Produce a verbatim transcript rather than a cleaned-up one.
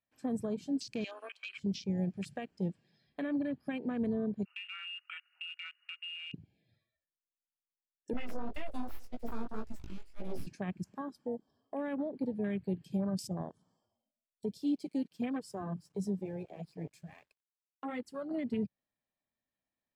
translation, scale, rotation, shear, and perspective. And I'm going to crank my minimum pixel. The reason I do this is because I want as accurate as the track as possible, or I won't get a very good camera solve. The key to good camera solves is a very accurate track. Alright, so what I'm going to do